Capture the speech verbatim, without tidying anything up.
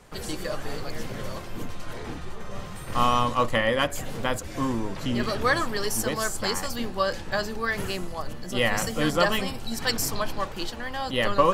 Um, okay, that's, that's, ooh, he... Yeah, but we're in a really similar place as we, was, as we were in game one. It's like yeah, there's nothing... He's playing so much more patient right now. Yeah, both...